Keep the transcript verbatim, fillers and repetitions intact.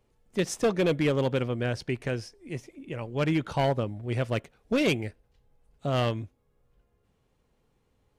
it's still going to be a little bit of a mess because, it's, you know, what do you call them? We have like wing. Um,